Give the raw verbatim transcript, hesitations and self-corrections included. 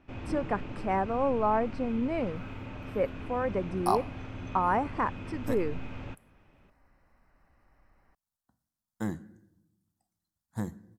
took a kettle large and new, fit for the deed oh. I had to do. Hey. Hey.